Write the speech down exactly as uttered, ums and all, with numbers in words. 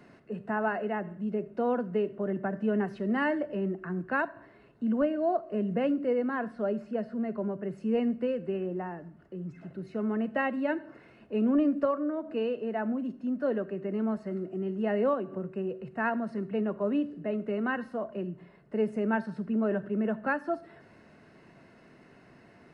estaba, era director de, por el Partido Nacional en ANCAP, y luego el veinte de marzo, ahí sí asume como presidente de la institución monetaria, en un entorno que era muy distinto de lo que tenemos en, en el día de hoy, porque estábamos en pleno COVID, veinte de marzo, el trece de marzo supimos de los primeros casos.